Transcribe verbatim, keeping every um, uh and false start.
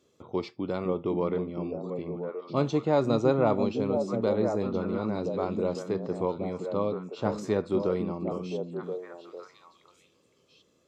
خوش بودن را دوباره می‌آموختیم. آنچه که از نظر روانشناسی برای زندانیان از بندرسته اتفاق می‌افتاد، شخصیت زدایی نام داشت.